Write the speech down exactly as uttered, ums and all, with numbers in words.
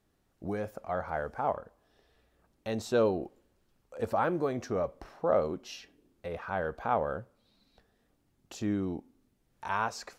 with our higher power. And so if I'm going to approach a higher power to ask